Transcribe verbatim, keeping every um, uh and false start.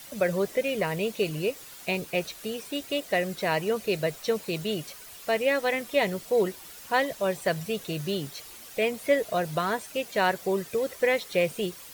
बढ़ोतरी लाने के लिए एन एच पी सी के कर्मचारियों के बच्चों के बीच पर्यावरण के अनुकूल फल और सब्जी के बीज, पेंसिल और बांस के चारकोल टूथब्रश जैसी